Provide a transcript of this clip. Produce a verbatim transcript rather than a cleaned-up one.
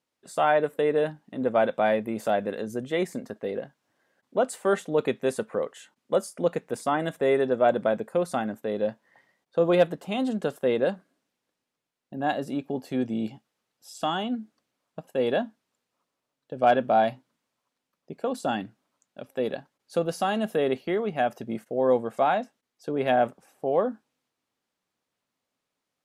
side of theta and divide it by the side that is adjacent to theta. Let's first look at this approach. Let's look at the sine of theta divided by the cosine of theta. So we have the tangent of theta, and that is equal to the sine of theta divided by the cosine of theta. So the sine of theta here we have to be four over five. So we have four